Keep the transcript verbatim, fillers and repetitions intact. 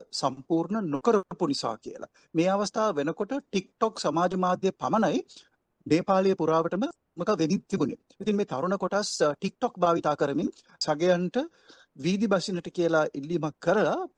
සම්පූර්ණ නොකරපු නිසා කියලා. මේ අවස්ථාව වෙනකොට TikTok සමාජ මාධ්‍ය පමණයි නේපාලයේ පුරාවටම මක වෙදි තිබුණේ. ඉතින් මේ තරුණ කොටස් TikTok භාවිතා කරමින් සගයන්ට වීදි බසිනට කියලා ඉල්ලීමක් කරලා